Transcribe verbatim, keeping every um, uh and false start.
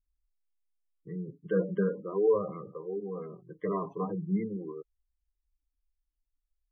يعني ده ده ده هو ده هو بيتكلم عن صلاح الدين و